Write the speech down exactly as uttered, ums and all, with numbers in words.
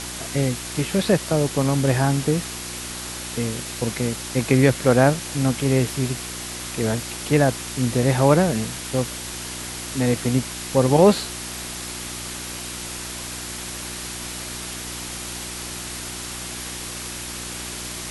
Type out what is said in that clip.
Eh, que yo haya estado con hombres antes, eh, porque he querido explorar, no quiere decir que va- quiera interés ahora. Eh, yo me definí por vos.